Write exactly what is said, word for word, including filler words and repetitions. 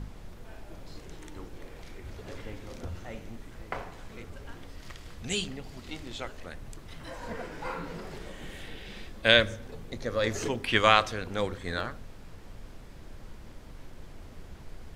Nee, nog goed in de zak blijven. Uh, ik heb wel even een slokje water nodig hierna.